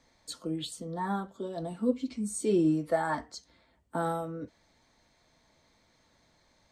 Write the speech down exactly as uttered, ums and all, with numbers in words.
Rouge Cinabre, and I hope you can see that um,